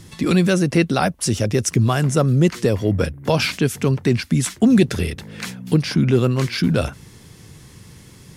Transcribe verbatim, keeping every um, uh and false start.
Die Universität Leipzig hat jetzt gemeinsam mit der Robert-Bosch-Stiftung den Spieß umgedreht und Schülerinnen und Schüler